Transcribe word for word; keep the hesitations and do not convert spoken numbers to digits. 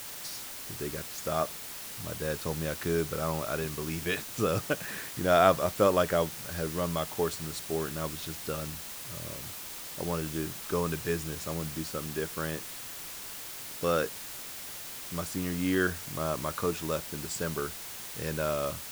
if they got to stop. My dad told me I could, but I don't. I didn't believe it. So, you know, I, I felt like I had run my course in the sport, and I was just done. Um, I wanted to go into business. I wanted to do something different. But my senior year, my my coach left in December, and uh,